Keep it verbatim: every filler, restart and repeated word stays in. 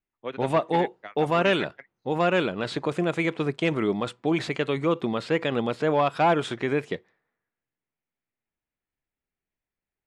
Ο, Βα, ο, ο Βαρέλα. Ο Βαρέλα. Να σηκωθεί να φύγει από το Δεκέμβριο. Μας πούλησε και το γιο του. Μας έκανε. Μας έβω αχάριστος και τέτοια.